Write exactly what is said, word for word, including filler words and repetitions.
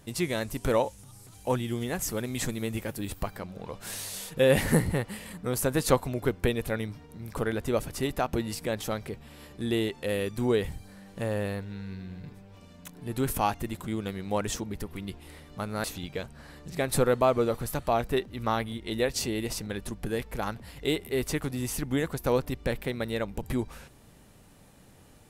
I giganti però ho l'illuminazione e mi sono dimenticato di spaccamuro. Eh, nonostante ciò comunque penetrano in, in correlativa facilità. Poi gli sgancio anche le eh, due ehm, le due fate, di cui una mi muore subito, quindi manda una sfiga. Sgancio il re barbaro da questa parte, i maghi e gli arcieri assieme alle truppe del clan, e, e cerco di distribuire questa volta i P E K K A in maniera un po' più